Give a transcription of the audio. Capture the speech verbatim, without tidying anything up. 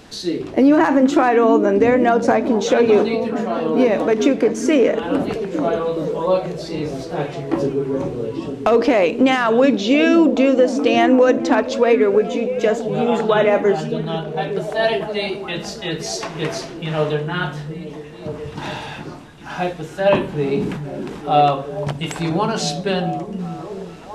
See. And you haven't tried all of them. There are notes I can show you. I don't need to try all yeah, but you could see it. I don't need to try all of them. All I can see is this actually is a good regulation. Okay. Now, would you do the Stanwood touch weight, or would you just well, use whatever's? Hypothetically, it's it's it's you know they're not. Hypothetically, uh, if you want to spend